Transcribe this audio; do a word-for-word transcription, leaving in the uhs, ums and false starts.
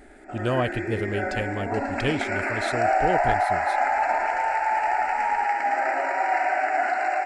You know I could never maintain my reputation if I sold ball pencils.